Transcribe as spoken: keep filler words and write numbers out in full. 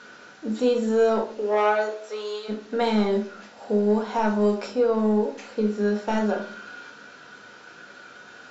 These were the men who have killed his father.